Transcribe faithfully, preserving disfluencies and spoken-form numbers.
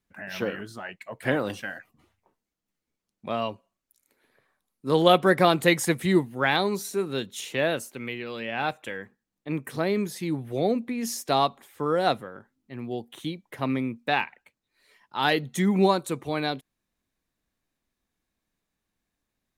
Apparently, sure. It was like, okay, apparently, sure. Well, the Leprechaun takes a few rounds to the chest immediately after and claims he won't be stopped forever and will keep coming back. I do want to point out